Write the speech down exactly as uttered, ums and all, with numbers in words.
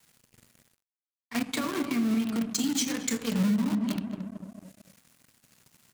I told him we could teach her to ignore him.